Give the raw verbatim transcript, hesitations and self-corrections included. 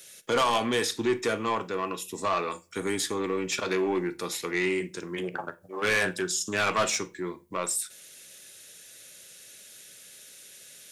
Però a me scudetti al nord mi hanno stufato. Preferisco che lo vinciate voi piuttosto che Inter, Milan, Juventus. Ne la faccio più, basta.